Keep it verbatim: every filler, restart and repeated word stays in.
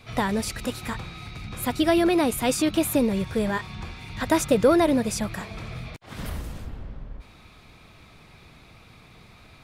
たあの宿敵か。先が読めない最終決戦の行方は果たしてどうなるのでしょうか。